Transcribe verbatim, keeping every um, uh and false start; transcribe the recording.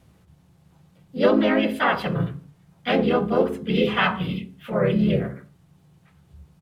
You'll marry Fatima, and you'll both be happy for a year.